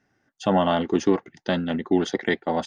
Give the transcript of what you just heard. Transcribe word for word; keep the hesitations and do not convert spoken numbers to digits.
Samal ajal kui Suurbritannia oli kuulsa Kreeka vastu